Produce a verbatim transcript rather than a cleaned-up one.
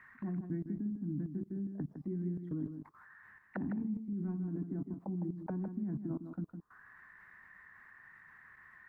As residents and visitors a serious risk. The A N C-run Military Performance Municipality has lost control.